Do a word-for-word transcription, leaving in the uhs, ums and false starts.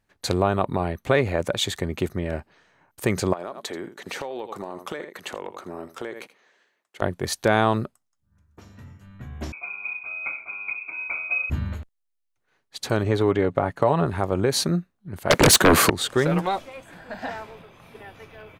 to line up my playhead, that's just going to give me a thing to line up to. Control or Command click, Control or Command click, drag this down. Let's turn his audio back on and have a listen. In fact, let's go full screen.